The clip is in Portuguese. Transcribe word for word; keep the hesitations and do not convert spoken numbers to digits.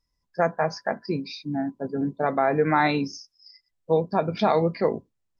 tratar a cicatriz, né? Fazer um trabalho mais voltado para algo que eu